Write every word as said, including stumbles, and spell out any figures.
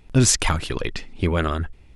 "Let us calculate," he went on.